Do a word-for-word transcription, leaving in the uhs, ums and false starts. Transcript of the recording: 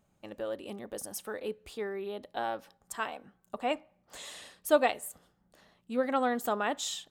sustainability in your business for a period of time. Okay. So guys, you are going to learn so much